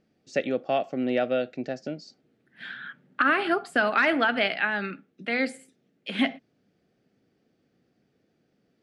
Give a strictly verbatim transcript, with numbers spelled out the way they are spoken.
set you apart from the other contestants? I hope so. I love it. Um, there's